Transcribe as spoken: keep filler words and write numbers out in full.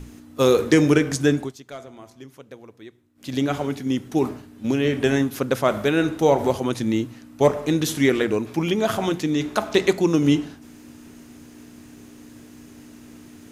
démb rek gis nañ ko ci Casamance li mu fa développé yëpp ci li nga xamante ni pôle mu ne danañ fa defaat beneen port boo xamante ni port industriel lay doon pour li nga xamante ni capter économie